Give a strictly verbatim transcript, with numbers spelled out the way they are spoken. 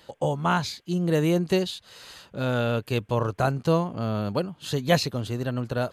o más ingredientes eh, que por tanto, eh, bueno, se, ya se consideran ultra